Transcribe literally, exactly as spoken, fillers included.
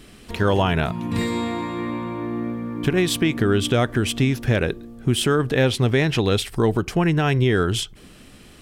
Carolina. Today's speaker is Doctor Steve Pettit, who served as an evangelist for over twenty-nine years